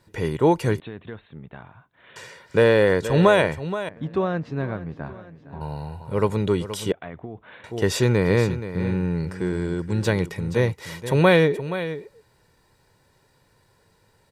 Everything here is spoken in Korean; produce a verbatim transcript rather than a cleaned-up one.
페이로 결제해드렸습니다. 네, 정말 네, 정말 이 또한 지나갑니다. 어, 여러분도 익히 알고 계시는, 계시는 음, 그 문장일 텐데 정말 정말